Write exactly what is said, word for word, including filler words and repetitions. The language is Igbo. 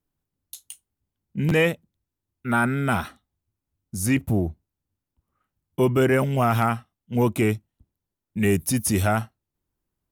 Nne na nna zipụ obere nwa ha nwoke n'etiti ha.